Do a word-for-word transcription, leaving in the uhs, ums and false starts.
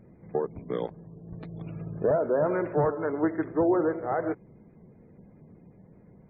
Important bill. Yeah, damn important, and we could go with it. I just...